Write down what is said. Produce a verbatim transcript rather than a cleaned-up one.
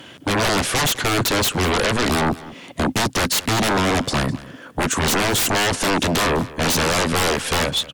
We won the first contest we were ever in and beat that speedy monoplane, which was no small thing to do, as they are very fast.